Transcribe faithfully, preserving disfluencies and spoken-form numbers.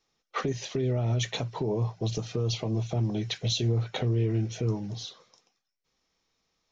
Prithviraj Kapoor was the first from the family to pursue a career in films.